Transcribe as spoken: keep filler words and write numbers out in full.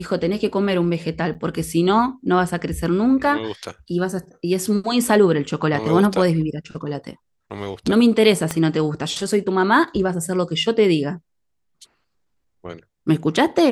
dijo, tenés que comer un vegetal, porque si no, no vas a crecer nunca. No me gusta. Y, vas a, y es muy insalubre el chocolate. No Vos gusta. No podés vivir a chocolate. No me gusta. No me interesa si no te gusta. Yo soy tu mamá y vas a hacer lo que yo te diga. Bueno. ¿Me escuchaste?